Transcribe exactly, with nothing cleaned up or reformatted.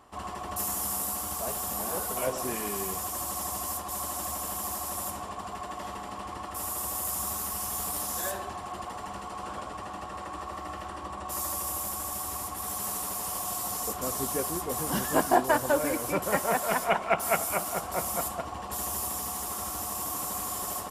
Ah, c'est... Un truc à tout, comme ça, c'est